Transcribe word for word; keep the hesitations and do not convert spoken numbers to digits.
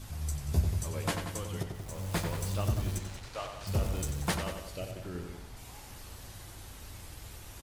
Oh wait, project. Oh, stop the music. Stop, stop the, stop, stop the groove.